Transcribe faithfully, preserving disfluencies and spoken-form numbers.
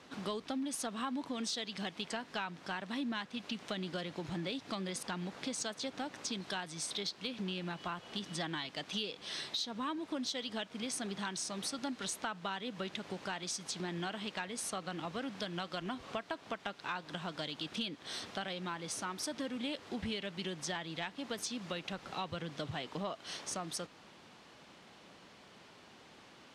गौतमले सभामुख अनुसारी घरतीका काम कारबाहीमाथि टिप्पणी गरेको भन्दै कांग्रेसका मुख्य सचेतक चिनकाजी श्रेष्ठले नियमापाती जनाएका थिए। सभामुख अनुसारी घरतीले संविधान संशोधन प्रस्तावबारे बैठकको कार्यसूचीमा नरहेकाले सदन अवरुद्ध नगर्न पटक पटक आग्रह गरेकी थिइन्। तर एमाले सांसदहरूले उभिएर विरोध जारी राखेपछि बैठक अवरुद्ध भएको हो। संसद